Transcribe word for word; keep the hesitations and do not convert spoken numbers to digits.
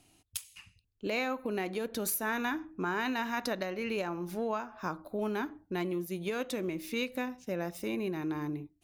Leo kuna joto sana, maana hata dalili ya mvua hakuna na nyuzi joto imefika thelathini na nane.